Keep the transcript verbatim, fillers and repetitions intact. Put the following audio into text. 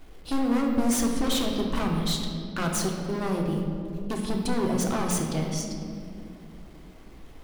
"He will be sufficiently punished," answered the lady, "if you do as I suggest."